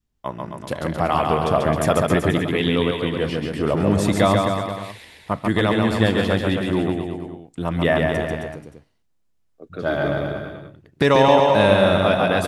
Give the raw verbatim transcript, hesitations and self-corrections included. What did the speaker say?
Cioè, ho imparato, cioè, ho iniziato a preferire quello perché mi piace di più la musica, ma più che la musica mi piace anche di più l'ambiente. Cioè, però eh, adesso